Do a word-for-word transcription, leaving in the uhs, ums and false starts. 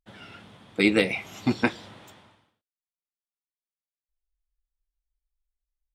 Be there.